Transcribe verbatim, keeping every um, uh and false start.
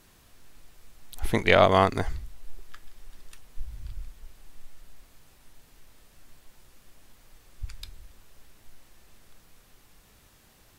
I think they are, aren't they?